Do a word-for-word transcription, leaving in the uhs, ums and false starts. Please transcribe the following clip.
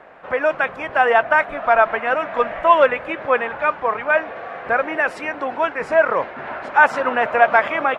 Pelota quieta de ataque para Peñarol con todo el equipo en el campo rival. Termina siendo un gol de Cerro. Hacen una estratagema.